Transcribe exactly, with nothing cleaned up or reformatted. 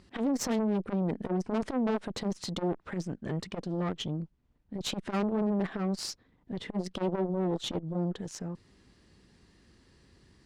Having signed the agreement, there was nothing more for Tess to do at present than to get a lodging, and she found one in the house at whose gable wall she had warmed herself.